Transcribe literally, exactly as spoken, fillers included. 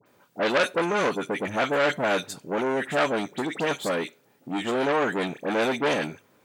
I let them know that they can have their iPads when we are traveling to the campsite, usually in Oregon, and then again,